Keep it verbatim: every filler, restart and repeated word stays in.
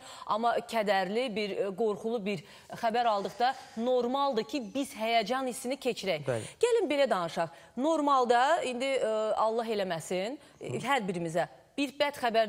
Amma kədərli, bir qorxulu bir xəbər aldıqda normaldır ki, biz həyəcan hissini keçirək. Bəli. Gəlin belə danışaq. Normalda, indi Allah eləməsin, hər birimizə bir bəd xəbər